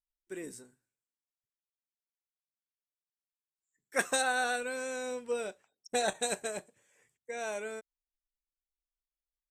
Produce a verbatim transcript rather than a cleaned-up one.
Presa. Caramba! Caramba!